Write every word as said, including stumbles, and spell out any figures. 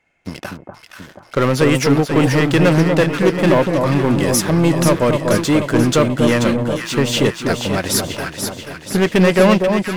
그러면서 이 중국군 헬기는 한때 필리핀 업 항공기의 삼 미터 거리까지 근접 비행을 실시했다고 말했습니다. 필리핀 해경은